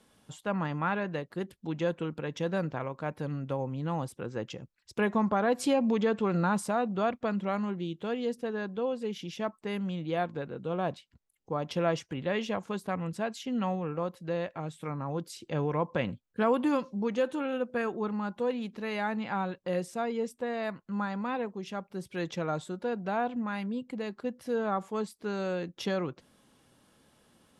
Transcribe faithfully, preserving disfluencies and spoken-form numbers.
la sută mai mare decât bugetul precedent alocat în două mii nouăsprezece. Spre comparație, bugetul NASA doar pentru anul viitor este de douăzeci și șapte miliarde de dolari. Cu același prilej a fost anunțat și noul lot de astronauți europeni. Claudiu, bugetul pe următorii trei ani al E S A este mai mare cu șaptesprezece la sută, dar mai mic decât a fost cerut.